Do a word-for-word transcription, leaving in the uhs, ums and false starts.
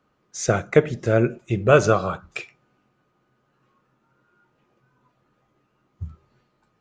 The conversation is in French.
Sa capitale est Bazarak.